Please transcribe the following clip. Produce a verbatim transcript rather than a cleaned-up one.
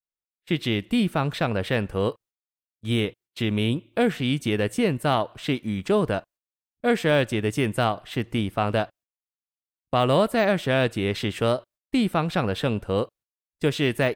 是指地方上的圣徒，也指明二十一节的建造是宇宙的，二十二节的建造是地方的。保罗在二十二节是说地方上的圣徒，就是在